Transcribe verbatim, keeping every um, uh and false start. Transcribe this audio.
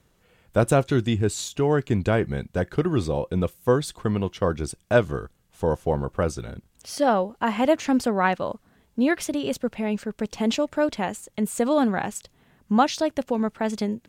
That's after the historic indictment that could result in the first criminal charges ever for a former president. So, ahead of Trump's arrival, New York City is preparing for potential protests and civil unrest, much like the former president